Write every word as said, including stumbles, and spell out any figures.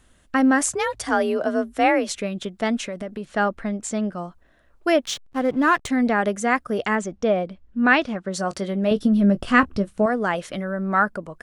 I must now tell you of a very strange adventure that befell Prince Zingle, which, had it not turned out exactly as it did, might have resulted in making him a captive for life in a remarkable